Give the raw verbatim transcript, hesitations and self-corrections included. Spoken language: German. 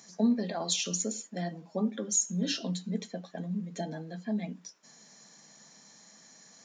des Umweltausschusses werden grundlos Misch- und Mitverbrennung miteinander vermengt.